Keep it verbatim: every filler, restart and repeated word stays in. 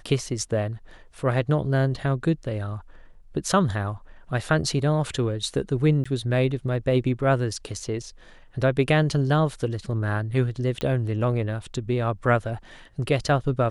kisses then, for I had not learned how good they are, but somehow I fancied afterwards that the wind was made of my baby brother's kisses, and I began to love the little man who had lived only long enough to be our brother and get up above